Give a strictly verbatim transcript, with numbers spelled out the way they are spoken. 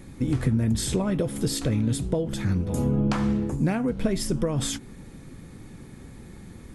that you can then slide off the stainless bolt handle. Now replace the brass